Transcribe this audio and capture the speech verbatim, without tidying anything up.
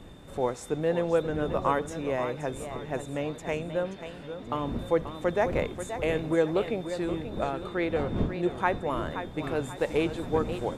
Force, the men and women of the R T A has has maintained them um, for for decades, and we're looking to uh, create a new pipeline because the age of workforce.